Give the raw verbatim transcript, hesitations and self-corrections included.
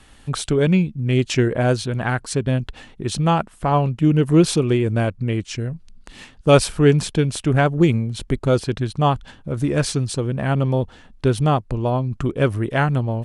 to any nature as an accident is not found universally in that nature. Thus, for instance, to have wings, because it is not of the essence of an animal, does not belong to every animal.